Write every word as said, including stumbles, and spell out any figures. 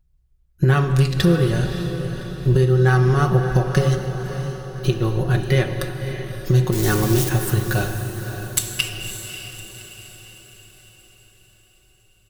Nam Victoria obedo nam ma opoke i lobo adek me kunyango me Afrika.